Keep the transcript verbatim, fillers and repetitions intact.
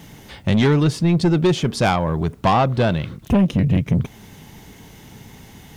And you're listening to the Bishop's Hour with Bob Dunning. Thank you, Deacon.